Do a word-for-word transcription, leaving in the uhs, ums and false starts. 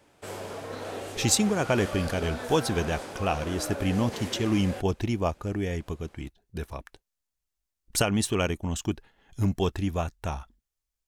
Și singura cale prin care îl poți vedea clar este prin ochii celui împotriva căruia ai păcătuit, de fapt. Psalmistul a recunoscut împotriva ta.